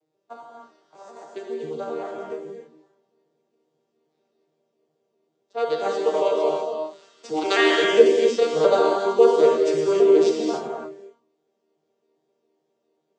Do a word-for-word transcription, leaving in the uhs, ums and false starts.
다시 돌아와서 오늘 느낄 수 있었던 그것을 증명시키라.